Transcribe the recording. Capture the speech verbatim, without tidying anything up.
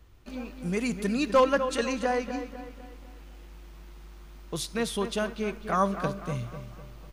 मेरी इतनी दौलत चली जाएगी। उसने सोचा कि काम करते हैं,